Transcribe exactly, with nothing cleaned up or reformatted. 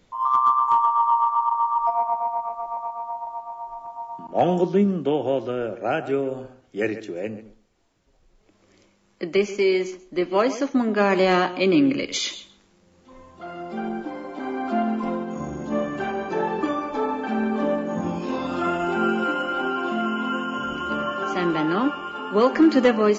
Mongoлийн дуу хоолой радио ярьж байна. This is the Voice of Mongolia in English. Сайн байна уу? Welcome to the Voice